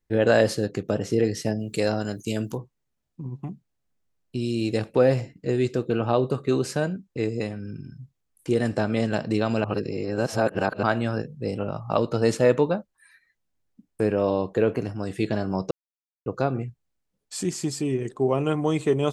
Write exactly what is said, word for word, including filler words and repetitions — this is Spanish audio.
Es verdad eso de que pareciera que se han quedado en el tiempo. Ujú. Y después he visto que los autos que usan eh, tienen también, la, digamos, la de los años de, de los autos de esa época, pero creo que les modifican el motor, lo cambian. Sí, sí, sí, el cubano es muy ingenioso